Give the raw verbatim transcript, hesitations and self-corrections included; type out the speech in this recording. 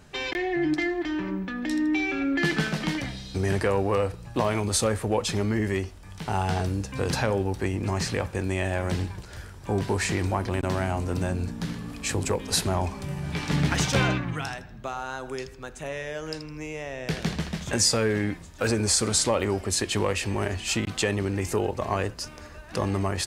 Me and a girl were lying on the sofa watching a movie, and the tail will be nicely up in the air and all bushy and waggling around, and then she'll drop the smell. I strut right by with my tail in the air. And so I was in this sort of slightly awkward situation where she genuinely thought that I'd done the most